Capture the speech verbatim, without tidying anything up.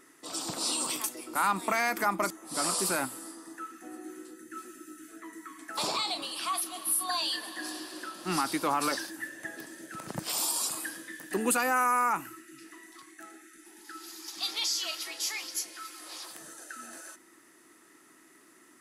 Kampret, kampret. Gak ngerti saya. Hmm, mati tuh Harley. Tunggu saya.